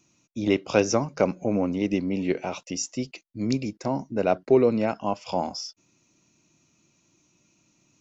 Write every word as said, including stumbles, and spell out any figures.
Il est présent comme aumônier des milieux artistiques, militant de la Polonia en France.